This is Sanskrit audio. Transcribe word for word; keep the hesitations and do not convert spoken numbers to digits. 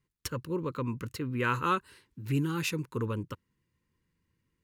स्वार्थपूर्वकं पृथिव्याः विनाशं कुर्वन्तः।